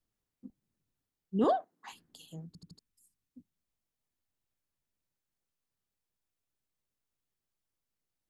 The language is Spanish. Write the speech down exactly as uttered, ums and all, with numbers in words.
¿No? Ay, qué.